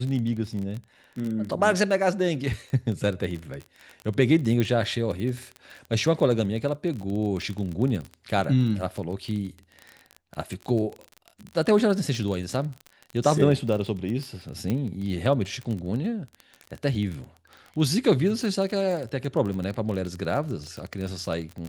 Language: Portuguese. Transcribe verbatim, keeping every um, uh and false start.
inimigos, assim, né? Uhum. Tomara que você pegasse dengue. Sério, terrível, velho. Eu peguei dengue, eu já achei horrível. Mas tinha uma colega minha que ela pegou chikungunya. Cara, hum. ela falou que ela ficou... Até hoje ela tem sentido ainda, sabe? Eu tava Sim. dando uma estudada sobre isso, assim, e realmente o chikungunya é terrível. O Zika vírus, você sabe que é, tem aquele problema, né? Para mulheres grávidas, a criança sai com